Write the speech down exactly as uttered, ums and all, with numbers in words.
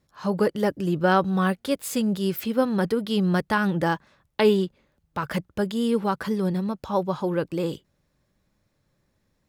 ꯍꯧꯒꯠꯂꯛꯂꯤꯕ ꯃꯥꯔꯀꯦꯠꯁꯤꯡꯒꯤ ꯐꯤꯚꯝ ꯑꯗꯨꯒꯤ ꯃꯇꯥꯡꯗ ꯑꯩ ꯄꯥꯈꯠꯄꯒꯤ ꯋꯥꯈꯜꯂꯣꯟ ꯑꯃ ꯐꯥꯎꯕ ꯍꯧꯔꯛꯂꯦ꯫